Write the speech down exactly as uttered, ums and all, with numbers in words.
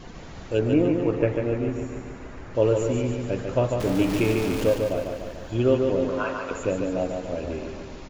A new protectionist policy had caused the Nikkei to drop by zero point nine percent last Friday.